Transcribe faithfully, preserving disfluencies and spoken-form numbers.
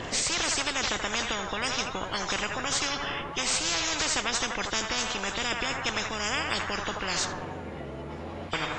sí reciben el tratamiento oncológico, aunque reconoció que sí hay un desabasto importante en quimioterapia que mejorará a corto plazo. Bueno,